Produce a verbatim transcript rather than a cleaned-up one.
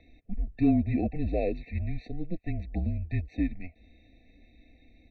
Wouldn't Dorothy open his eyes if he knew some of the things Balloon did say to me?